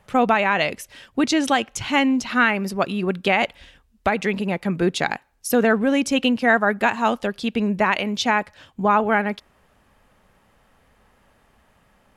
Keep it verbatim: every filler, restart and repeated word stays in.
probiotics, which is like ten times what you would get by drinking a kombucha. So they're really taking care of our gut health. They're keeping that in check while we're on a